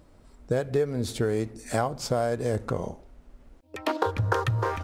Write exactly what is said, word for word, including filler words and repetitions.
that demonstrate outside echo.